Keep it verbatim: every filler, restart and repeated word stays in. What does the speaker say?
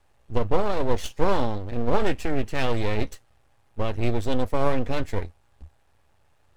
The boy was strong and wanted to retaliate, but he was in a foreign country.